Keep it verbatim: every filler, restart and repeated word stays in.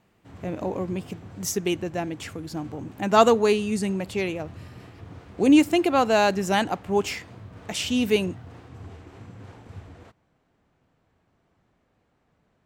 um, or, or make it dissipate the damage, for example. And the other way, using material. When you think about the design approach, achieving